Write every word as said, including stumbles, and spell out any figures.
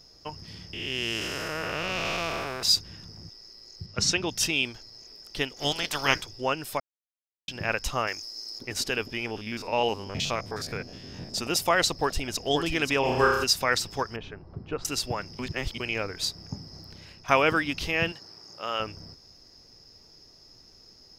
is a single team can only direct one fire at a time instead of being able to use all of them like Shock Force could. So this fire support team is only going to be able to work this fire support mission, just this one, we can't do any others. However, you can um,